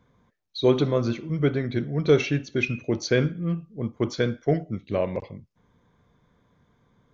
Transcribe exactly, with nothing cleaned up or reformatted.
sollte man sich unbedingt den Unterschied zwischen Prozenten und Prozentpunkten klarmachen.